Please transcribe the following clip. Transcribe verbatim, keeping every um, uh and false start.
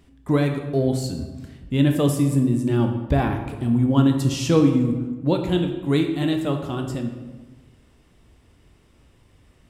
Greg Olsen. The N F L season is now back, and we wanted to show you what kind of great N F L content